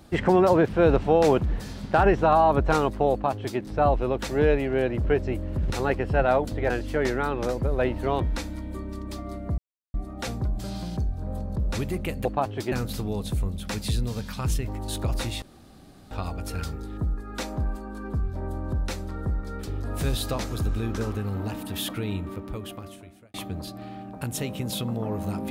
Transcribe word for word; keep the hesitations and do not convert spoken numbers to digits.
Just come a little bit further forward. That is the harbour town of Port Patrick itself. It looks really, really pretty. And like I said, I hope to get and show you around a little bit later on. We did get Port Patrick down to the waterfront, which is another classic Scottish harbour town. First stop was the blue building on left of screen for post-match refreshments and taking some more of that